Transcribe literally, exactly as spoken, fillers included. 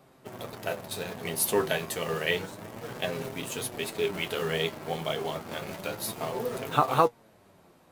that, uh, I mean, store that into an array, and we just basically read the array one by one, and that's how. How, how